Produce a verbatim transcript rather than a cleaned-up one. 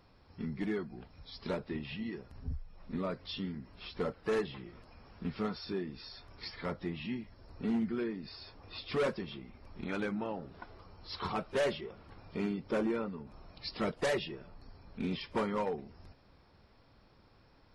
em grego, estratégia, em latim, stratégia, em francês, stratégie, em inglês, strategy, em alemão, estratégia, em italiano, estratégia, em espanhol,